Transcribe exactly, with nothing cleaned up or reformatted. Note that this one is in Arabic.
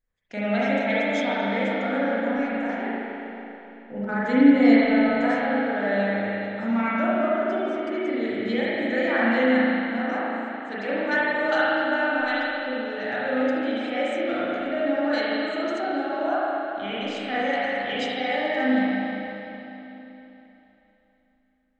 كان واحد حياته مش عاجباه فقرر ان هو ينتحر. وبعدين لما انتحر، آه، هم عندهم برضو فكرة الديانة دي زي عندنا، فاهمة؟ فجابوا بقى ان هو قبل بقى ما يدخل قبل ما يدخل يتحاسب او كده، ان هو ادوله فرصة ان هو يعيش حياة يعيش حياة تانية.